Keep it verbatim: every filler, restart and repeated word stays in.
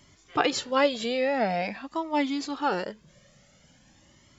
But it's Y J right? How come Y J so hard?